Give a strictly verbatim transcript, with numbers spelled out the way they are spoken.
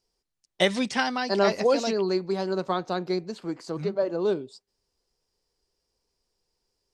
Every time I... And unfortunately, I, I like... we had another primetime game this week, so mm-hmm. get ready to lose.